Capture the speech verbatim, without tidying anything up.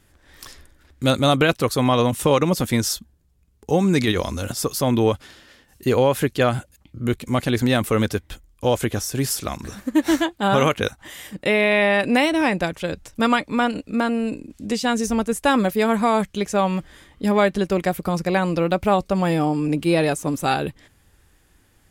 Men, men han berättar också om alla de fördomar som finns om nigerianer, så, som då i Afrika, man kan liksom jämföra med typ Afrikas Ryssland. Ja. Har du hört det? Eh, nej, det har jag inte hört förut. Men, man, man, men det känns ju som att det stämmer, för jag har hört liksom, jag har varit i lite olika afrikanska länder och där pratar man ju om Nigeria som så här